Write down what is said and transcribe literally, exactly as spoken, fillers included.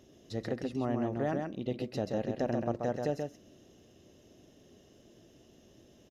Sekretismoaren aurrean, irekitzea eta herritarren parte hartzeaz